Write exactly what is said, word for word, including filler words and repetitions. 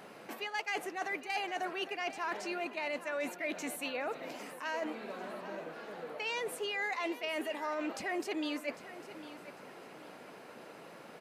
I feel like it's another day, another week, and I talk to you again. It's always great to see you. Um, fans here and fans at home turn to music